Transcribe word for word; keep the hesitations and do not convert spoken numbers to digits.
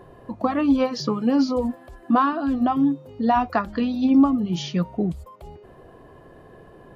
Kwara Yesu na zo ma ơ nông la cả cái y mâm này xìa cụ.